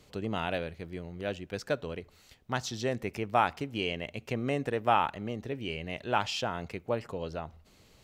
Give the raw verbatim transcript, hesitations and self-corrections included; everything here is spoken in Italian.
di mare perché vivono un viaggio di pescatori, ma c'è gente che va, che viene e che mentre va e mentre viene lascia anche qualcosa